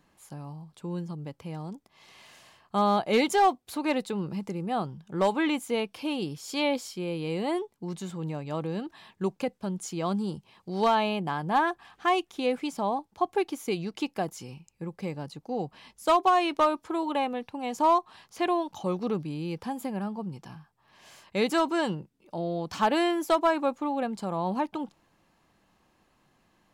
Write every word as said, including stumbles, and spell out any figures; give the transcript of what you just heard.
있어요. 좋은 선배 태연. 어, 엘즈업 소개를 좀 해드리면 러블리즈의 K, 씨엘씨의 예은, 우주소녀 여름, 로켓펀치 연희, 우아의 나나, 하이키의 휘서, 퍼플키스의 유키까지 이렇게 해가지고 서바이벌 프로그램을 통해서 새로운 걸그룹이 탄생을 한 겁니다. 엘즈업은 어, 다른 서바이벌 프로그램처럼 활동